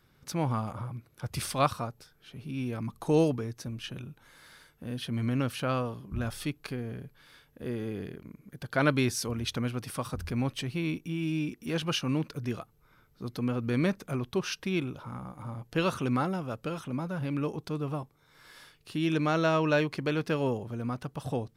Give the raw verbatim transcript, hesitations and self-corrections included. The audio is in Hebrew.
עצמו התפרחת, שהיא המקור בעצם של, שממנו אפשר להפיק את הקנאביס או להשתמש בתפרחת כמות שהיא, היא, יש בה שונות אדירה. זאת אומרת, באמת על אותו שתיל, הפרח למעלה והפרח למטה הם לא אותו דבר. כי למעלה אולי הוא קיבל יותר אור ולמטה פחות.